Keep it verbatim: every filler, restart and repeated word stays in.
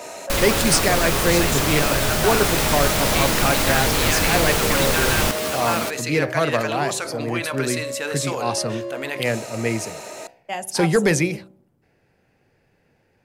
Thank you, Skyline Frames, for being a wonderful part of our podcast and Skyline Calendar, um, for being a part of our lives. I mean, it's really pretty awesome and amazing. So you're busy.